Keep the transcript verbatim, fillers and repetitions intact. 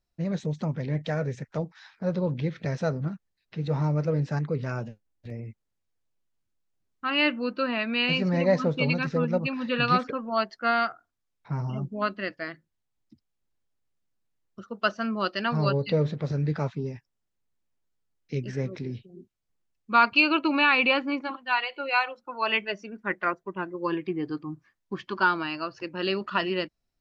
नहीं, मैं सोचता हूँ पहले मैं क्या दे सकता हूँ. मतलब देखो गिफ्ट ऐसा दो ना कि जो हाँ मतलब इंसान को याद रहे. हाँ यार वो तो है, मैं जैसे मैं इसलिए क्या वॉच सोचता हूँ लेने ना, का जैसे सोच रही मतलब थी, मुझे लगा गिफ्ट. उसका वॉच का हाँ हाँ. बहुत रहता है, उसको पसंद बहुत है ना हाँ वो तो है, वॉचेस, उसे पसंद भी काफी है. इस वजह एग्जैक्टली exactly. से। बाकी अगर तुम्हें आइडियाज नहीं समझ आ रहे तो यार उसका वॉलेट वैसे भी फट रहा है, उसको उठा के वॉलेट ही दे दो तुम, कुछ तो काम आएगा उसके, भले वो खाली रहता